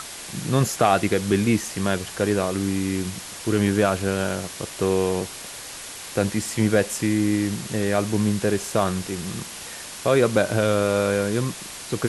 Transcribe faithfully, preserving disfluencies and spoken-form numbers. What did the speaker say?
non statica, è bellissima, eh, per carità, lui pure mi piace, ha fatto tantissimi pezzi e album interessanti. Poi vabbè, eh, io so